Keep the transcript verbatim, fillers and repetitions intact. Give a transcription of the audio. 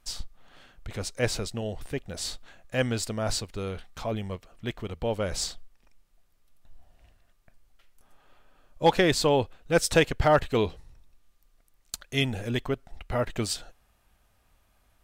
because S has no thickness. M is the mass of the column of liquid above S. Okay, so let's take a particle in a liquid. The particle's